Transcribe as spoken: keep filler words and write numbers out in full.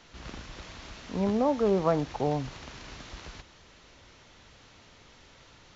немного иванько